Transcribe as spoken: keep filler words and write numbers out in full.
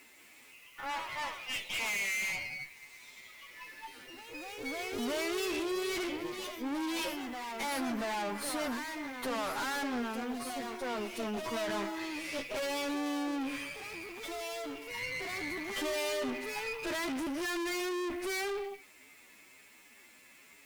Embel sotto hanno si è tolto ancora ehm, che praticamente